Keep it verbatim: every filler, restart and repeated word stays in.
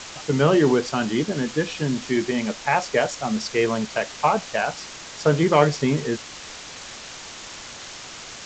familiar with Sanjeev, in addition to being a past guest on the Scaling Tech podcast, Sanjeev Augustine is